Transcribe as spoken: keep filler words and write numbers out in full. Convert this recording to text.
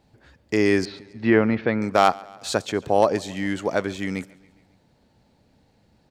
is the only thing that sets you apart is use whatever's unique